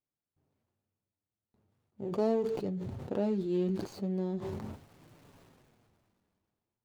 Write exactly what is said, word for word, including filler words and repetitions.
галкин про ельцина